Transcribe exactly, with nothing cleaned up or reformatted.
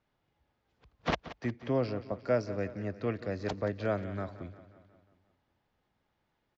ты тоже показывает мне только азербайджан нахуй